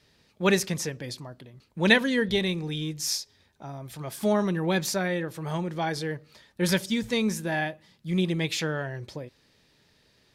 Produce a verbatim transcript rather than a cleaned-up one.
what is consent-based marketing? Whenever you're getting leads um, from a form on your website or from HomeAdvisor, there's a few things that you need to make sure are in place.